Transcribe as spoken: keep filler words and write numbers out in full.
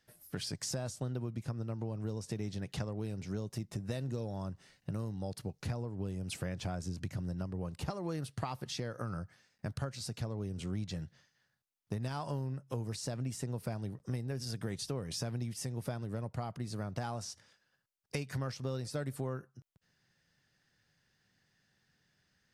For success, Linda would become the number one real estate agent at Keller Williams Realty to then go on and own multiple Keller Williams franchises, become the number one Keller Williams profit share earner, and purchase a Keller Williams region. They now own over seventy single-family. I mean, this is a great story. seventy single-family rental properties around Dallas, eight commercial buildings, thirty-four